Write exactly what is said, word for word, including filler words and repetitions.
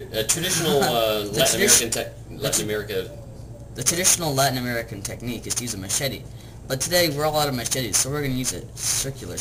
A traditional uh, Latin American te Latin America. The traditional Latin American technique is to use a machete, but today we're all out of machetes, so we're going to use a circular